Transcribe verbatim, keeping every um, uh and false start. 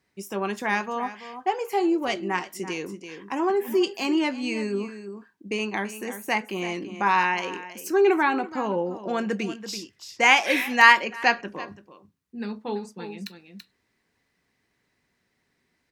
You still want to travel? travel? Let me tell you what not to do. I don't want to see any of you being our sis second by swinging around a pole on the beach. That is not acceptable. No pole swinging.